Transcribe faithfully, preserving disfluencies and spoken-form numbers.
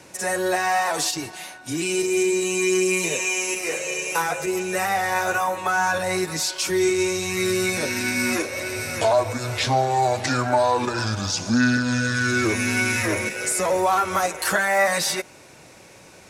That loud shit, yeah. I've been out on my latest trip. I've been drunk in my latest whip. So I might crash it.